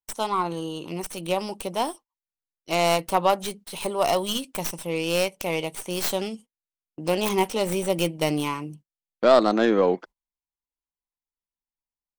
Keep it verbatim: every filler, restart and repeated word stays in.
أصلًا على الإنستجرام وكده، آآ كbudget حلو أوي، كسفريات، كrelaxation، الدنيا هناك لذيذة جدًا يعني. فعلًا أيوه، وك